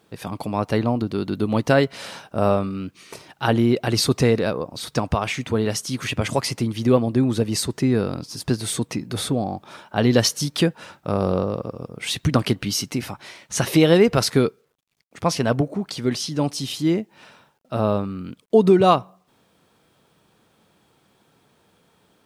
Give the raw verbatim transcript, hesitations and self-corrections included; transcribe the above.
aller faire un combat à Thaïlande de, de, de Muay Thai, euh, aller, aller sauter, sauter en parachute ou à l'élastique, ou je sais pas, je crois que c'était une vidéo à un moment donné où vous aviez sauté, euh, cette espèce de sauter, de saut en, à l'élastique, euh, je sais plus dans quel pays c'était, enfin, ça fait rêver parce que je pense qu'il y en a beaucoup qui veulent s'identifier, euh, au-delà